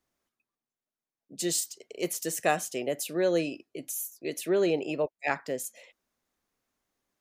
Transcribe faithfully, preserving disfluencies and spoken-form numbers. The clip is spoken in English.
just it's disgusting. It's really it's it's really an evil practice.